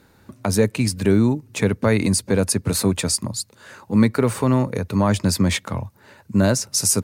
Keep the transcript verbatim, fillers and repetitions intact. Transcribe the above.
a z jakých zdrojů čerpají inspiraci pro současnost. U mikrofonu je Tomáš Nezmeškal. Dnes se